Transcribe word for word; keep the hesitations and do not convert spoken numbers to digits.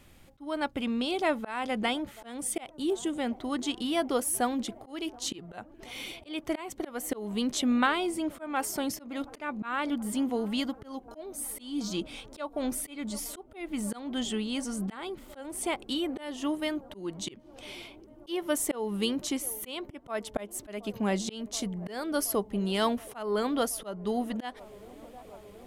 Atua na primeira vara da infância e juventude e adoção de Curitiba. Ele traz para você, ouvinte, mais informações sobre o trabalho desenvolvido pelo CONCIGE, que é o Conselho de Supervisão dos Juízos da Infância e da Juventude. E você, ouvinte, sempre pode participar aqui com a gente, dando a sua opinião, falando a sua dúvida.